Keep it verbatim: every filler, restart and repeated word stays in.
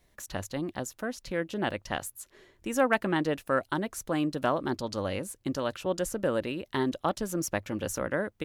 testing as first-tier genetic tests. These are recommended for unexplained developmental delays, intellectual disability, and autism spectrum disorder